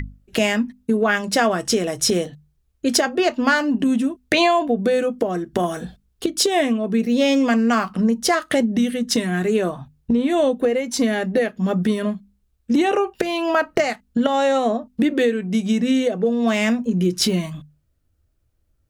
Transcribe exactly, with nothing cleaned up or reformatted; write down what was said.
keken i wang cawa acel acel. I cabit man ducu pinyo obedo pol pol ki ceng obiro ryeny manok ni cakke diki ceng aryo ni yo kwede ceng adek mabino. Lyeto piny matek loyo bibedo digiri abongwen i die ceng.